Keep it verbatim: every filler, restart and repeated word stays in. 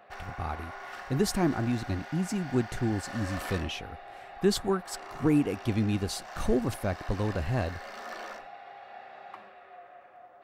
to the body. And this time I'm using an Easy Wood Tools Easy Finisher. This works great at giving me this cove effect below the head.